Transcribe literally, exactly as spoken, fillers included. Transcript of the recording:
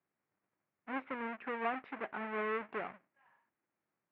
Listening to Wanted and Radio.